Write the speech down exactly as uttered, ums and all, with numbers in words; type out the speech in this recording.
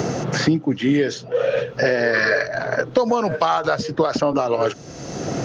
cinco dias, é, tomando par da situação da loja.